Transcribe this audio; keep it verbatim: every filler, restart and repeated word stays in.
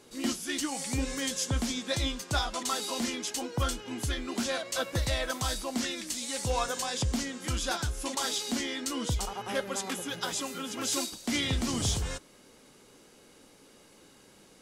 Music, houve momentos na vida em que estava mais ou menos, como quando comecei no rap, até era mais ou menos. E agora mais que menos, eu já sou mais que menos. Rappers que se acham grandes mas são pequenos.